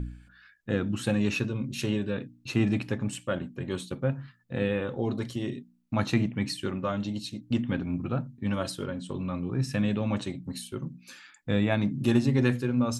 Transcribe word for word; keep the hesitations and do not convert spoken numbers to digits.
E, bu sene yaşadığım şehirde, şehirdeki takım Süper Lig'de Göztepe. E, oradaki maça gitmek istiyorum. Daha önce hiç gitmedim burada. Üniversite öğrencisi olduğumdan dolayı. Seneye de o maça gitmek istiyorum. E, yani gelecek hedeflerim de aslında